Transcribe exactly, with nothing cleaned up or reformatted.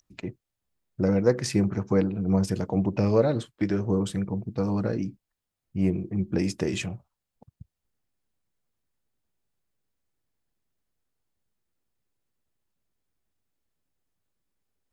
que la verdad que siempre fue el más de la computadora, los videojuegos en computadora y, y en, en PlayStation.